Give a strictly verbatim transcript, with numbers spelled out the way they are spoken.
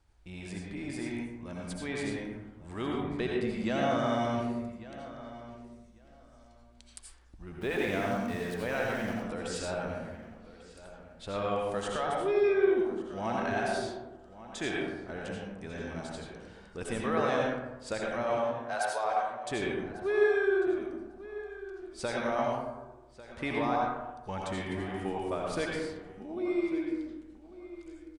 Easy peasy, lemon squeezy, rubidium. Rubidium is way down here, number thirty-seven. So, first cross, woo! one S, two, hydrogen, helium, one S two. Lithium, beryllium, second row, S block, two, woo! Second row, P block, one, two, three, four, five, six.